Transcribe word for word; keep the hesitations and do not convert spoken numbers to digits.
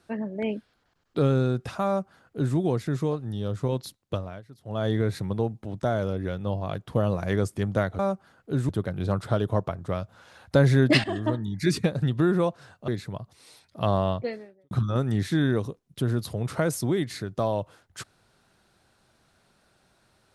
会很累。呃，他呃如果是说你要说本来是从来一个什么都不带的人的话，突然来一个 Steam Deck，他呃如就感觉像揣了一块板砖。但是就比如说你之前你不是说 Switch 吗？啊、对对对。可能你是和就是从揣 Switch 到